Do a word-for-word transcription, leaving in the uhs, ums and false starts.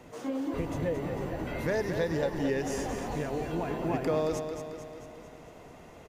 Here today? Very, very happy, yes. Yeah, why? why? Because